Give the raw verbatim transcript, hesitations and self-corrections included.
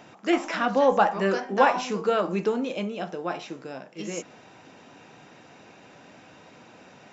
that's carbo but the white sugar we don't need any of the white sugar is it